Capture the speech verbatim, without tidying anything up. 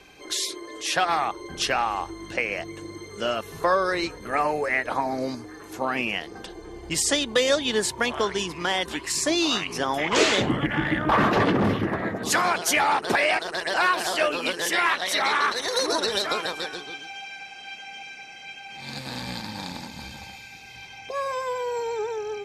Cha Cha Pet, the furry grow-at-home friend. You see, Bill, you just sprinkled these magic seeds on it. Cha Cha Pet, I'll show you Cha Cha.